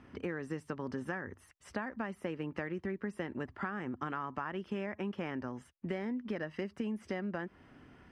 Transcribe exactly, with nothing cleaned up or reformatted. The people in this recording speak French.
irresistible desserts. Start by saving thirty-three percent with Prime on all body care and candles. Then get a fifteen stem bunch